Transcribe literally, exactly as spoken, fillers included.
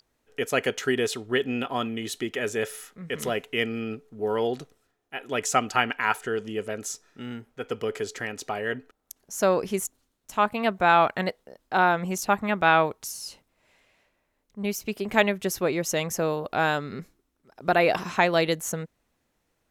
it's like a treatise written on Newspeak as if mm-hmm. it's like in world, like sometime after the events mm. that the book has transpired. So he's talking about, and it, um, he's talking about Newspeak and kind of just what you're saying. So, um, but I highlighted some